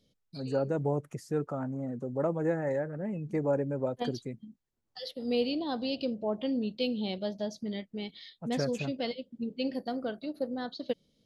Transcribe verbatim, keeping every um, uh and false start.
ज्यादा बहुत किस्से और कहानियां हैं, तो बड़ा मजा है यार, है ना, इनके बारे में बात सच करके। में। सच में मेरी ना अभी एक इम्पोर्टेंट मीटिंग है, बस दस मिनट में। मैं अच्छा सोच अच्छा। रही हूँ पहले एक मीटिंग खत्म करती हूँ, फिर मैं आपसे फिर